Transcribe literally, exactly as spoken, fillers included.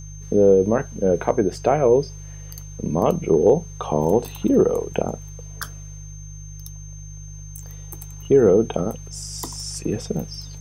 the mark, uh, copy the styles module called hero dot hero dot C S S.